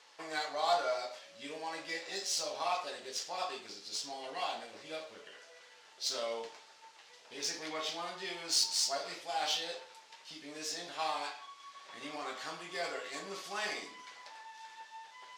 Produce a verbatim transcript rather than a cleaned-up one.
That rod up, you don't want to get it so hot that it gets floppy because it's a smaller rod and it'll heat up quicker. So basically what you want to do is slightly flash it, keeping this end hot, and you want to come together in the flame